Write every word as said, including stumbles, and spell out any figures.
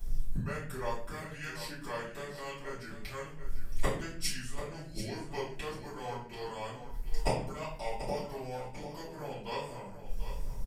ਮੈਂ ਗ੍ਰਾਹਕਾਂ ਦੀਆਂ ਸ਼ਿਕਾਇਤਾਂ ਨਾਲ ਨਜਿੱਠਣ ਅਤੇ ਚੀਜ਼ਾਂ ਨੂੰ ਹੋਰ ਬਦਤਰ ਬਣਾਉਣ ਦੌਰਾਨ ਆਪਣਾ ਆਪਾ ਗਵਾਉਣ ਤੋਂ ਘਬਰਾਉਂਦਾ ਹਾਂ।